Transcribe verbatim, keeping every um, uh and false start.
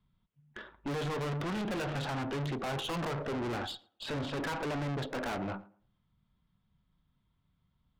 Les obertures de la façana principal són rectangulars, sense cap element destacable.